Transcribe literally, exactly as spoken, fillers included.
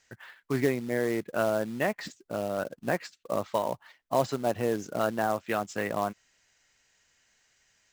who's getting married uh, next uh, next uh, fall. Also met his uh, now fiance on